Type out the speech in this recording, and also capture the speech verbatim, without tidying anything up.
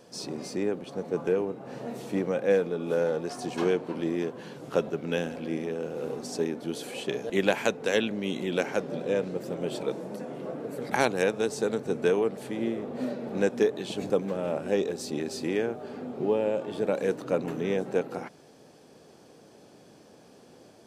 السياسية باش نتداول في مآل الاستجواب اللي قدمناه للسيد يوسف الشاهد. إلى حد علمي إلى حد الآن ما ثماش رد. في الحال هذا سنتداول في نتائج ثم هيئة سياسية وإجراءات قانونية تقع.